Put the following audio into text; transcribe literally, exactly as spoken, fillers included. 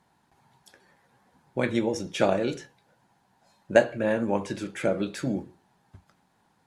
When he was a child, that man wanted to travel too.